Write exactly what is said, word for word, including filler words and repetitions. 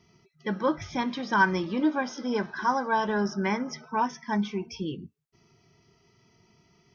The book centers on the University of Colorado's men's cross-country team.